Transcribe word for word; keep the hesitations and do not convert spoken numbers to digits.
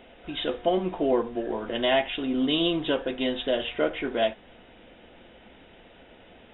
piece of foam core board and actually leans up against that structure vac.